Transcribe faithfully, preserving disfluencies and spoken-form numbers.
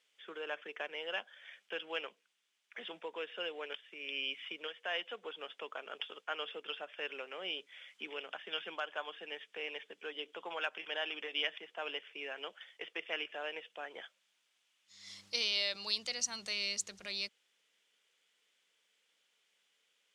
sur del África negra. Entonces, bueno, es un poco eso de, bueno, si, si no está hecho, pues nos toca a, nos, a nosotros hacerlo, ¿no? Y, y bueno, así nos embarcamos en este, en este proyecto como la primera librería así establecida, ¿no? Especializada en España. Eh, muy interesante este proyecto.